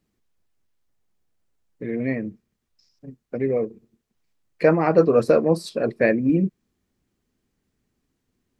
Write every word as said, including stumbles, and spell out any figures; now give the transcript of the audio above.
اليونان. غريبة أوي. كم عدد رؤساء مصر الفعليين